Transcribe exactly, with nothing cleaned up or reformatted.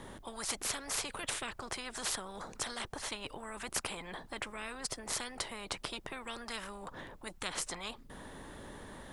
Or was it some secret faculty of the soul, telepathy or of its kin, that roused and sent her to keep her rendezvous with destiny?